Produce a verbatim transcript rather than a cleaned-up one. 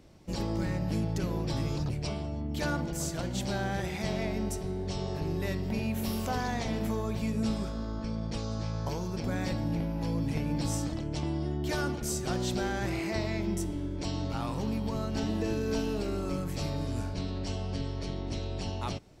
When you darling, come touch my hand and let me find for you all the bright new mornings. Come touch my hand, I only wanna love you.